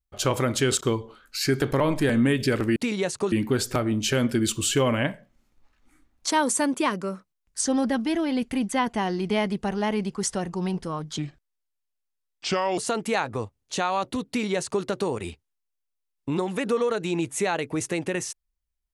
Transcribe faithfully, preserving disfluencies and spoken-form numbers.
Ciao Francesco, siete pronti a immergervi in questa vincente discussione? Ciao Santiago, sono davvero elettrizzata all'idea di parlare di questo argomento oggi. Ciao Santiago, ciao a tutti gli ascoltatori. Non vedo l'ora di iniziare questa interessante